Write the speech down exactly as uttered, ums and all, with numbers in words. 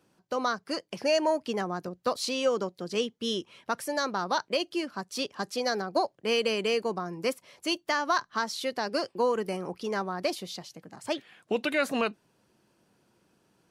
アットマーク エフエム 沖縄 ドット シーオー ドット ジェーピー ファックスナンバーは ゼロきゅうはち はちななご ゼロゼロゼロご 番です。ツイッターはハッシュタグゴールデン沖縄で出社してください。ポッドキャストも